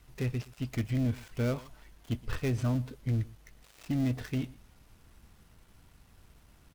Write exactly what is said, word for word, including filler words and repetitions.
caractéristique d'une fleur qui présente une symétrie